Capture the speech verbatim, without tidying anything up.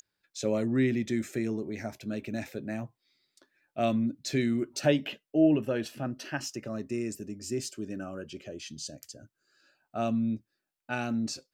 So I really do feel that we have to make an effort now um, to take all of those fantastic ideas that exist within our education sector um, and